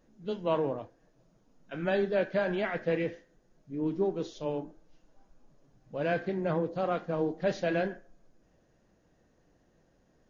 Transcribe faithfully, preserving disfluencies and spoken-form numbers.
بالضرورة. أما إذا كان يعترف بوجوب الصوم ولكنه تركه كسلا